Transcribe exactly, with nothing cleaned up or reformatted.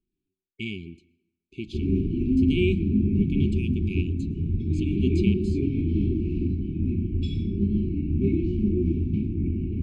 and pitching. Today, we're going to do a debate. Some of the tips.